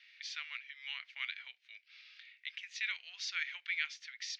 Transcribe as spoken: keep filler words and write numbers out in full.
with someone who might find it helpful. And consider also helping us to expand